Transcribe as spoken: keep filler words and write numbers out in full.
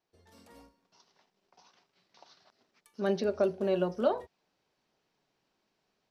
మంచిగా కలుపుకునే లోపల